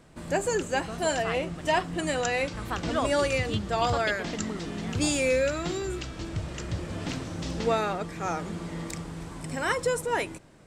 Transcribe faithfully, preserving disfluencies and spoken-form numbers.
This is definitely, definitely a million dollar views. Wow, okay. Can I just like